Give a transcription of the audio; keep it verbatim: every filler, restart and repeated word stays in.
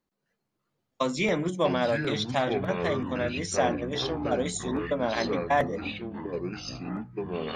بازی امروز با مراکش تقریبا تعیین کننده سرنوشتمون برای صعود به مرحله بعده.